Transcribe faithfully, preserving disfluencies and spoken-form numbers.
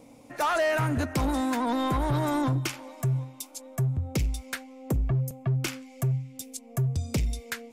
काले रंग तो